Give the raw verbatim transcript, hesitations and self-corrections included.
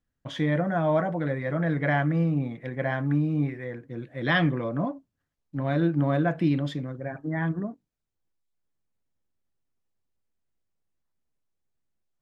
Conocieron ahora porque le dieron el Grammy, el Grammy, el, el, el anglo, ¿no? No el, no el latino, sino el Grammy anglo.